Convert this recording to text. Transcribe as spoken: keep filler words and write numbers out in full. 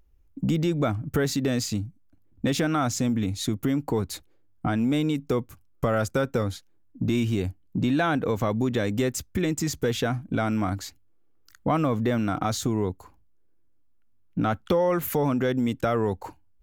Gidigba Presidency, National Assembly, Supreme Court, and many top parastatals dey here. The land of Abuja gets plenty special landmarks. One of them na Aso Rock. Na tall four hundred meter rock